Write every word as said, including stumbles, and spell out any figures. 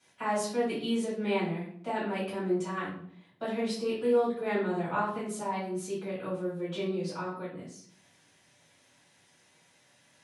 As for the ease of manner, that might come in time, but her stately old grandmother often sighed in secret over Virginia's awkwardness.